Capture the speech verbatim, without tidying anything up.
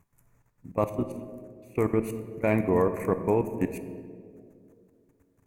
Buses service Bangor from both these